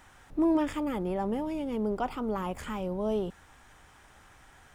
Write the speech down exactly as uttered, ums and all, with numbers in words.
มึงมาขนาดนี้แล้วไม่ว่ายังไงมึงก็ทำร้ายใครเว้ย